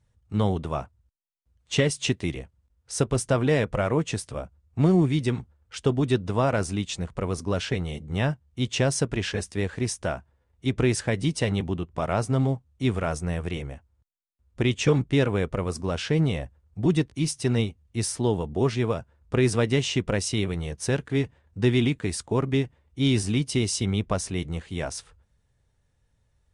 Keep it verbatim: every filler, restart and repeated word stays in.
Ноут два. Часть четыре. Сопоставляя пророчества, мы увидим, что будет два различных провозглашения дня и часа пришествия Христа, и происходить они будут по-разному и в разное время. Причем первое провозглашение будет истиной из Слова Божьего, производящей просеивание церкви до великой скорби и излития семи последних язв.